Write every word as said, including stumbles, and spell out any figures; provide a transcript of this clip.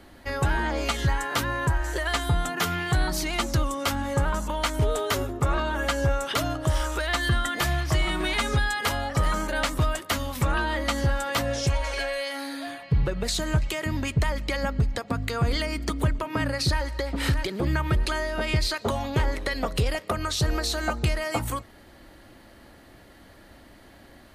Solo quiero invitarte a la pista pa' que baile y tu cuerpo me resalte. Tiene una mezcla de belleza con arte. No quiere conocerme, solo quiere disfrutar.